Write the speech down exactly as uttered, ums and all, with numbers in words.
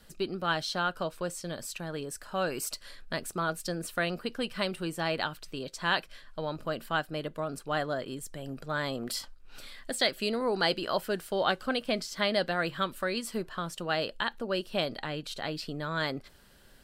Bitten by a shark off Western Australia's coast. Max Marsden's friend quickly came to his aid after the attack. A one point five metre bronze whaler is being blamed. A state funeral may be offered for iconic entertainer Barry Humphries, who passed away at the weekend, aged eighty-nine.